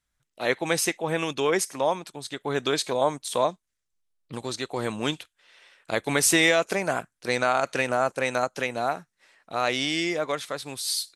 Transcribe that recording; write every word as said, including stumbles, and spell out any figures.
Aí eu comecei correndo dois quilômetros, consegui correr dois quilômetros só, não conseguia correr muito. Aí comecei a treinar, treinar, treinar, treinar, treinar. Aí agora faz uns